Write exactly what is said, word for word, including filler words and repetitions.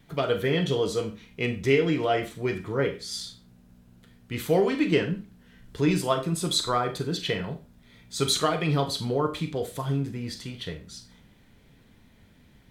about evangelism in daily life with grace. Before we begin, please like and subscribe to this channel. Subscribing helps more people find these teachings.